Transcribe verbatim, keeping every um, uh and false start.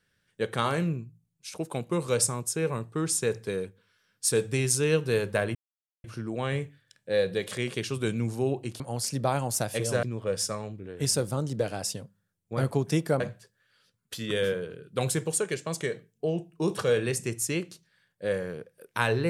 il y a quand même, je trouve qu'on peut ressentir un peu cette, euh, ce désir de, d'aller plus loin, euh, de créer quelque chose de nouveau. Et qui... On se libère, on s'affirme. Exact, qui nous ressemble. Et ce vent de libération. Ouais. Un côté comme... Exact. Puis, euh, donc, c'est pour ça que je pense que, outre l'esthétique, euh, à